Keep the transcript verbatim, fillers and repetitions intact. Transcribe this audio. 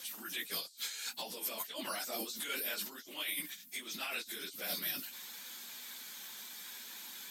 It's ridiculous. Although Val Kilmer, I thought, was good as Bruce Wayne, he was not as good as Batman.